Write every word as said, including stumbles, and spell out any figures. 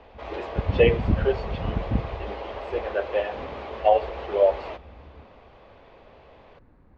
ist mit James Christie, dem Leadsänger der Band, House of Lords.